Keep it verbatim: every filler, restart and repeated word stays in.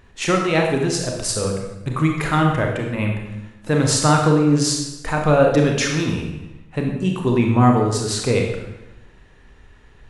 Shortly after this episode, a Greek contractor named Themistocles Kappadimitriou had an equally marvelous escape.